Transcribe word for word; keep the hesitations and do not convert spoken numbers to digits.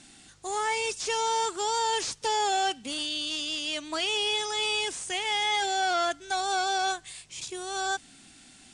Ой, чого ж тобі, милий, все одно, що